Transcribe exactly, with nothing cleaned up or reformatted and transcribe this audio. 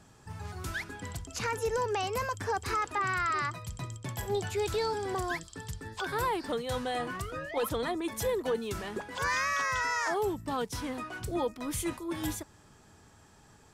长颈鹿没那么可怕吧？你确定吗？嗨，朋友们，我从来没见过你们。哦，抱歉，我不是故意想。